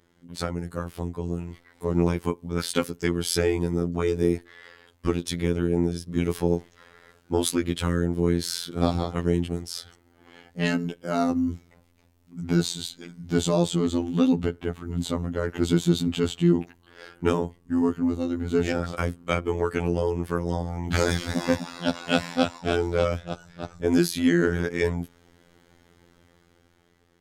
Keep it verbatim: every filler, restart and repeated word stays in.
Simon and Garfunkel and Gordon Lightfoot, with the stuff that they were saying and the way they put it together in this beautiful, mostly guitar and voice uh, uh-huh. arrangements. And um, this is this also is a little bit different in some regard, because this isn't just you. No. You're working with other musicians. Yeah, I've, I've been working alone for a long time. and uh, and this year, in